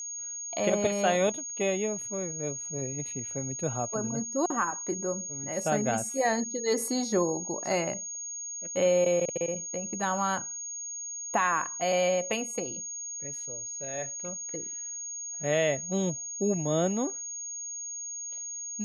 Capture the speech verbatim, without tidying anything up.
Quer pensar em outro? Porque aí eu fui, eu fui, enfim, foi muito Foi rápido, né? muito rápido. Foi muito É, sou sagaz. iniciante nesse jogo. É, é, tem que dar uma. Tá, é, pensei. Pensou, certo? É um humano.